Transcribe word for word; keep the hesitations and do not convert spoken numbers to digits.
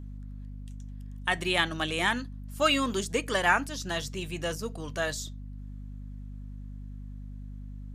Adriano Malian foi um dos declarantes nas dívidas ocultas.